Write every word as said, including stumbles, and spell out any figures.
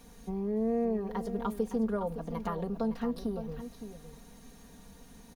อืมอาจจะเป็นออฟฟิศซินโดรมกับเป็นอาการเริ่มต้นข้างเคียง